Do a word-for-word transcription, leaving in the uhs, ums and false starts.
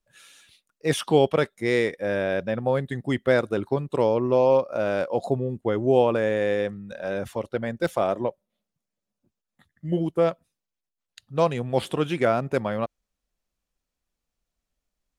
e scopre che eh, nel momento in cui perde il controllo eh, o comunque vuole eh, fortemente farlo, muta non in un mostro gigante ma in una